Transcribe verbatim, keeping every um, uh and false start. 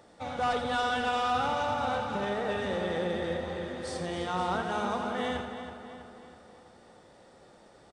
दयाना थे सयाना में